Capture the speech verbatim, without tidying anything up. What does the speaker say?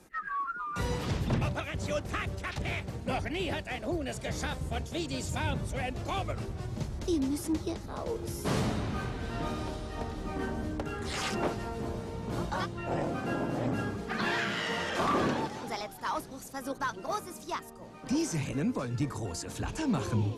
Operation Tagkappe! Noch nie hat ein Huhn es geschafft, von Tweedys Farm zu entkommen. Wir müssen hier raus. Unser letzter Ausbruchsversuch war ein großes Fiasko. Diese Hennen wollen die große Flatter machen.